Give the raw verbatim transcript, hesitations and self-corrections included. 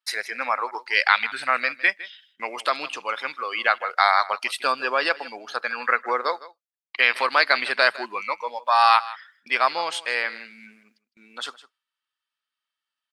selección de Marruecos, que a mí personalmente me gusta mucho, por ejemplo, ir a, cual, a cualquier sitio donde vaya, pues me gusta tener un recuerdo en forma de camiseta de fútbol, ¿no? Como para, digamos, eh, no sé,